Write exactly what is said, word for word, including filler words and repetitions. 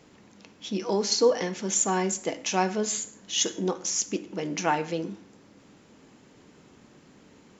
he also emphasised that drivers should not speed when driving